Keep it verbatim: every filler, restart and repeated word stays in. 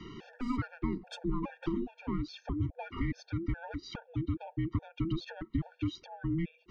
apologize for what I stepped there. I certainly did not mean for that to distract you. I just threw me.